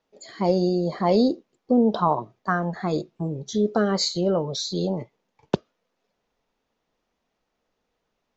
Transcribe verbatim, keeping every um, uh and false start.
係喺觀塘，但係唔知巴士路線